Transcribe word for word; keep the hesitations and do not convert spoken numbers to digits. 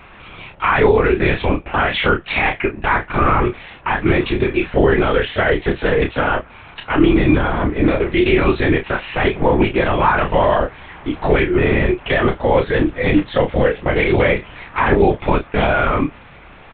I ordered this on uh, shirt tech dot com. I've mentioned it before in other sites. It's a, it's a, I mean in um, in other videos, and it's a site where we get a lot of our equipment, chemicals, and and so forth. But anyway, I will put um,